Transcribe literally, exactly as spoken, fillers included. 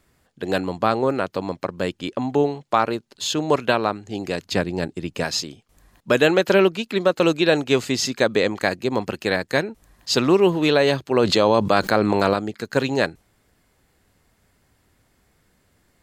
dengan membangun atau memperbaiki embung, parit, sumur dalam hingga jaringan irigasi. Badan Meteorologi, Klimatologi, dan Geofisika B M K G memperkirakan seluruh wilayah Pulau Jawa bakal mengalami kekeringan